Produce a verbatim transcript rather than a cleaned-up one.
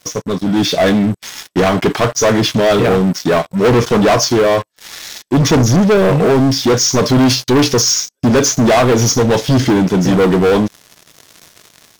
Das hat natürlich einen ja, gepackt, sage ich mal, ja. und ja, wurde von Jahr zu Jahr intensiver mhm. und jetzt natürlich durch das, die letzten Jahre ist es nochmal viel, viel intensiver ja. geworden.